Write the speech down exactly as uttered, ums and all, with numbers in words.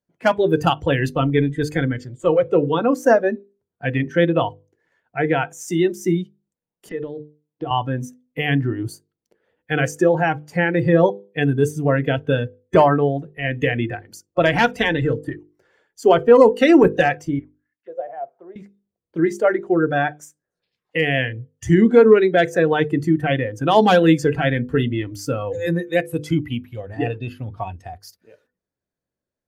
a couple of the top players, but I'm going to just kind of mention. So at the one oh seven, I didn't trade at all. I got C M C, Kittle, Dobbins, Andrews, and I still have Tannehill, and then this is where I got the Darnold and Danny Dimes. But I have Tannehill too. So I feel okay with that team because I have three three starting quarterbacks and two good running backs I like and two tight ends. And all my leagues are tight end premium. So and that's the two P P R to yeah. add additional context. Yeah.